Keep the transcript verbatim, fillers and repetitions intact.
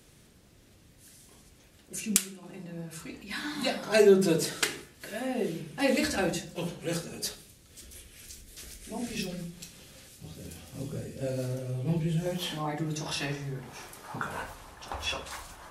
Of je moet het nog in de vriezer. Ja. ja, hij doet het. Oké. Okay. Hij licht uit. Oh, licht uit. Lampjes om. Wacht even. Oké, okay. uh, lampjes uit. Nou, hij doet het toch zeven uur. Oké. Okay. Zo.